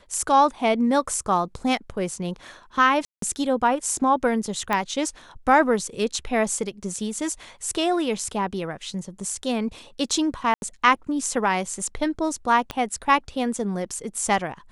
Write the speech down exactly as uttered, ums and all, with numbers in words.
scald head, milk scald, plant poisoning, hives, mosquito bites, small burns or scratches, barber's itch, parasitic diseases, scaly or scabby eruptions of the skin, itching piles, acne, psoriasis, pimples, blackheads, cracked hands and lips, et cetera.